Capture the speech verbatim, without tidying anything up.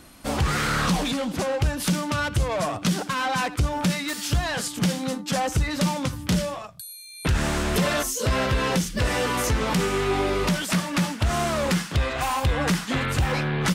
You're pouring through my door. I like the way you're dressed when your dress is on the floor. This love is meant to be.